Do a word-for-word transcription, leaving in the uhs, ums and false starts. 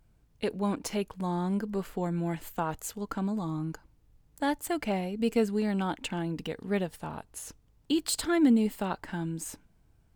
It won't take long before more thoughts will come along. That's okay, because we are not trying to get rid of thoughts. Each time a new thought comes,